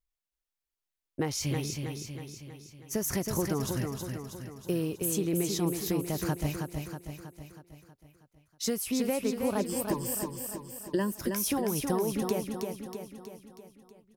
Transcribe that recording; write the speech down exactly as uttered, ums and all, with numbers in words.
Ma chérie, ce serait trop dangereux. Et si les méchantes fées t'attrapaient? Je suivais des cours à distance. L'instruction étant obligatoire.